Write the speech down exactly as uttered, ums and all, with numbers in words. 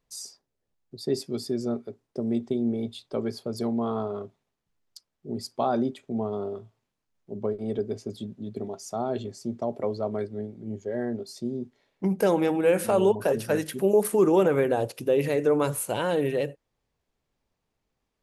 Não sei se vocês ah, também têm em mente, talvez fazer uma, um spa ali, tipo uma, uma banheira dessas de, de hidromassagem, assim, tal, para usar mais no, in- no inverno, assim, Então, minha mulher ou falou, alguma cara, de coisa do fazer tipo tipo. um ofurô, na verdade, que daí já é hidromassagem, já é